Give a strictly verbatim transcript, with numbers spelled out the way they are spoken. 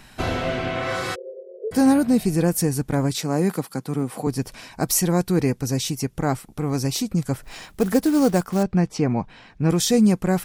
Международная федерация за права человека, в которую входит Обсерватория по защите прав правозащитников, подготовила доклад на тему «Нарушение прав